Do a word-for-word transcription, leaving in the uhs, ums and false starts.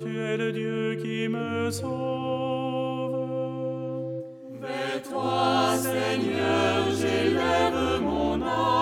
Tu es le Dieu qui me sauve. Vers toi, Seigneur, j'élève mon âme.